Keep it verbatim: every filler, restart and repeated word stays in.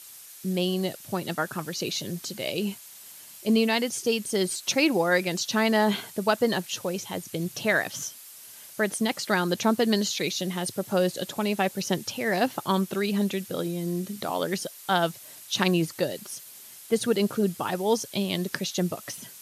main point of our conversation today. In the United States' trade war against China, the weapon of choice has been tariffs. For its next round, the Trump administration has proposed a twenty-five percent tariff on three hundred billion dollars of Chinese goods. This would include Bibles and Christian books.